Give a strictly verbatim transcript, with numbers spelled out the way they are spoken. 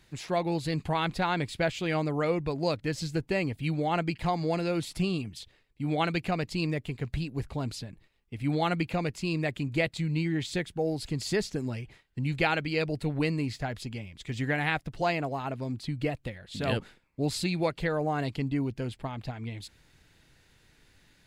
struggles in primetime, especially on the road. But look, this is the thing. If you want to become one of those teams, if you want to become a team that can compete with Clemson, if you want to become a team that can get you near your six bowls consistently, then you've got to be able to win these types of games because you're going to have to play in a lot of them to get there. So yep. We'll see what Carolina can do with those primetime games.